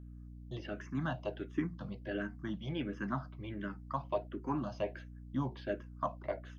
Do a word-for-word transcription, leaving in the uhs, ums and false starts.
Lisaks nimetatud sümptomitele võib inimese nahk minna kahvatu kollaseks, juuksed hapraks.